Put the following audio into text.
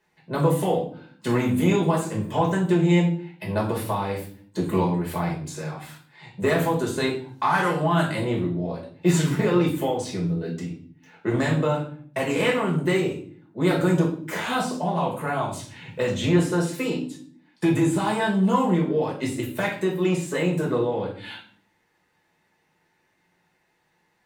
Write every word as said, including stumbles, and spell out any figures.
Number four, to reveal what's important to him. And number five, to glorify himself. Therefore, to say, I don't want any reward, is really false humility. Remember, at the end of the day, we are going to cast all our crowns at Jesus' feet. To desire no reward is effectively saying to the Lord,